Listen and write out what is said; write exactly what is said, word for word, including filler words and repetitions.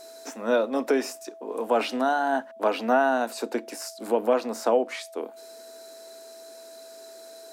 Ну, то есть важна, важна все-таки важно сообщество.